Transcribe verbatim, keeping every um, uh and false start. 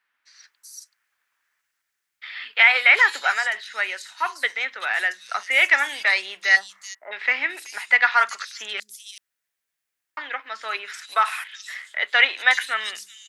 يعني العيلة هتبقى ملل شوية، صحاب الدنيا بتبقى ألذ، أصل هي كمان بعيدة. آه، فاهم، محتاجة حركة كتير، نروح مصايف بحر، الطريق ماكسيمم